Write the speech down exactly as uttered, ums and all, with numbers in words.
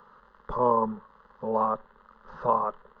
palm, lot, thought,